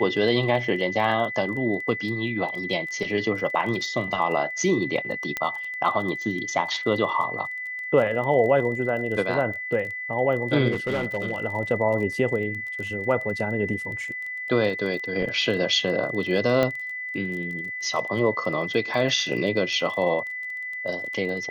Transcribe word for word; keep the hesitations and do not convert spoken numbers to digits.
我觉得应该是人家的路会比你远一点，其实就是把你送到了近一点的地方，然后你自己下车就好了。对，然后我外公就在那个车站， 对, 对，然后外公在那个车站等我，嗯嗯嗯、然后再把我给接回就是外婆家那个地方去。对对对，是的，是的，我觉得，嗯，小朋友可能最开始那个时候，呃，这个